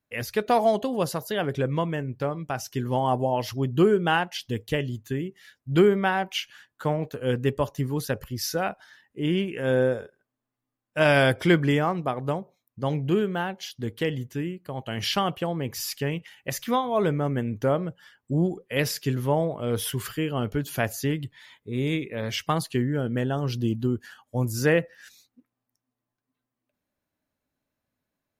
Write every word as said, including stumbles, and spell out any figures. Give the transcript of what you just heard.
est-ce que Toronto va sortir avec le momentum parce qu'ils vont avoir joué deux matchs de qualité, deux matchs contre euh, Deportivo Saprissa et euh, euh, Club León, pardon. Donc, deux matchs de qualité contre un champion mexicain. Est-ce qu'ils vont avoir le momentum ou est-ce qu'ils vont euh, souffrir un peu de fatigue? Et euh, je pense qu'il y a eu un mélange des deux. On disait